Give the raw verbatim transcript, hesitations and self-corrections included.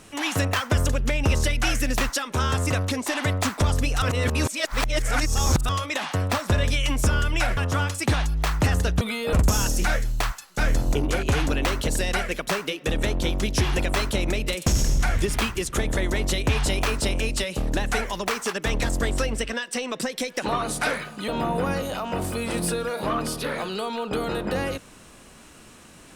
Reason I wrestle with mania shadies in this bitch, I'm posse up. Consider it to cost me on here. You see it, it's all on me. The hoes better get insomnia. My droxy cut, has to get a posse. Hey, hey. In A A with an A kiss at it like a play date, better vacate, retreat like a vacate, mayday. This beat is cray cray, Ray J, H A, H A, H A. Laughing all the way to the bank, I spray flames, they cannot tame or placate the monster. You're my way, I'ma feed you to the monster. I'm normal during the day.